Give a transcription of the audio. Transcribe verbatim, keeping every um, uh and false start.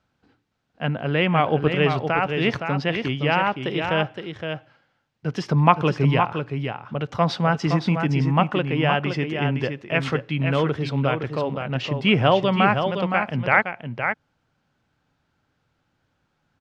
en alleen maar op het resultaat richt, dan zeg je ja tegen... Dat is de makkelijke, is de ja. makkelijke ja. Maar de transformatie, maar de transformatie zit niet in die makkelijke ja, die zit in de effort die nodig is om daar te komen. En als je die helder maakt met elkaar en daar...